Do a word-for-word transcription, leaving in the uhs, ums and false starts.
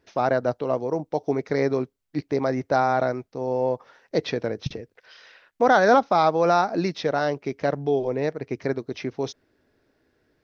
fare a dato lavoro, un po' come credo il, il tema di Taranto, eccetera, eccetera. Morale della favola, lì c'era anche carbone, perché credo che ci fosse